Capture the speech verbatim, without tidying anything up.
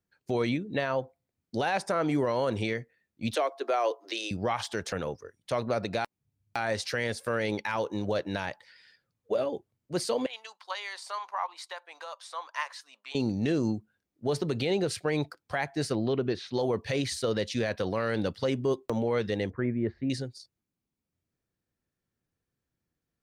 for you. Now, last time you were on here, you talked about the roster turnover. You talked about the guys transferring out and whatnot. Well, with so many new players, some probably stepping up, some actually being new, was the beginning of spring practice a little bit slower pace so that you had to learn the playbook more than in previous seasons?